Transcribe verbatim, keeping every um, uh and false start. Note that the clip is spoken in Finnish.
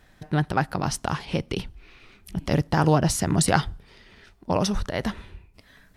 välttämättä vaikka vastaa heti, että yrittää luoda semmoisia olosuhteita.